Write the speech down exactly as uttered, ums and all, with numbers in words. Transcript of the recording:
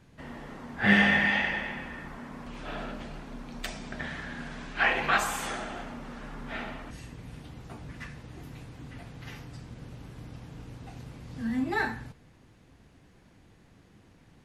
入ります。